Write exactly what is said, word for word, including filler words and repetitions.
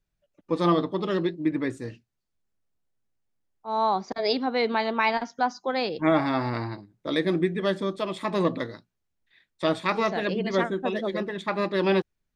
পঁচানব্বই কত টাকা বৃদ্ধি পাইছে? ও স্যার এইভাবে মানে মাইনাস প্লাস করে? হ্যাঁ হ্যাঁ হ্যাঁ হ্যাঁ তাহলে এখানে বৃদ্ধি পাইছে হচ্ছে আমার সাত হাজার টাকা। সাত হাজার টাকা বৃদ্ধি পাইছে, তাহলে এখান থেকে সাত হাজার টাকা মাইনাস